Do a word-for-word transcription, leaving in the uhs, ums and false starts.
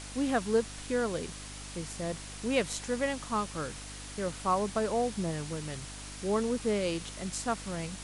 "We have lived purely," they said. "We have striven and conquered." They were followed by old men and women, worn with age and suffering,